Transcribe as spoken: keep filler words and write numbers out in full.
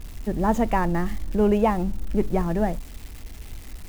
หยุดราชการนะรู้หรือยังหยุดยาวด้วย